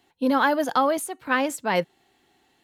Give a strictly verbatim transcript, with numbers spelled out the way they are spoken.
You know, I was always surprised by